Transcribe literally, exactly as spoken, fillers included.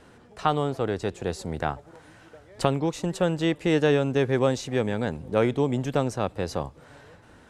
탄원서를 제출했습니다. 전국 신천지 피해자 연대 회원 십여 명은 여의도 민주당사 앞에서